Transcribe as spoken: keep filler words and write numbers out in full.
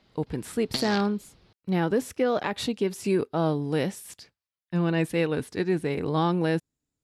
open sleep sounds. Now, this skill actually gives you a list. And when I say list, it is a long list